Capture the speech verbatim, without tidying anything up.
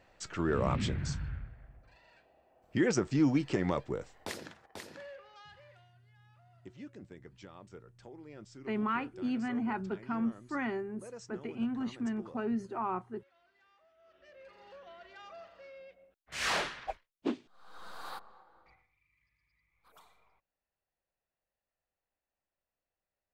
career options. Here's a few we came up with. If you can think of jobs that are totally unsuitable, they might even have become friends, but the Englishman closed off the